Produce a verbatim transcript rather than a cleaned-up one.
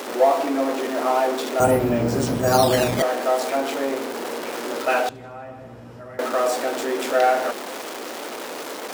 Milwaukee Miller Junior High, which is not even in existence now, ran cross country. McClatchy High, I ran cross country track.